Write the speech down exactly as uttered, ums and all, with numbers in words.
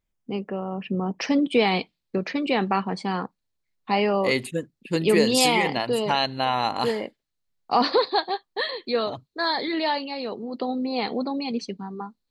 那个什么春卷，有春卷吧？好像还有哎，春春有卷是越面，南对餐呐、对哦，有那日料应该有乌冬面，乌冬面你喜欢吗？